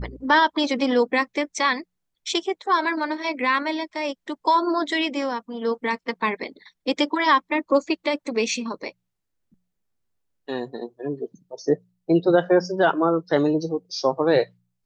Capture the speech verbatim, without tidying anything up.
বা আপনি যদি লোক রাখতে চান, সেক্ষেত্রে আমার মনে হয় গ্রাম এলাকায় একটু কম মজুরি দিয়েও আপনি লোক রাখতে পারবেন। এতে করে আপনার প্রফিটটা একটু বেশি হবে। হ্যাঁ হ্যাঁ হ্যাঁ, বুঝতে পারছি। কিন্তু দেখা গেছে যে আমার ফ্যামিলি যেহেতু শহরে,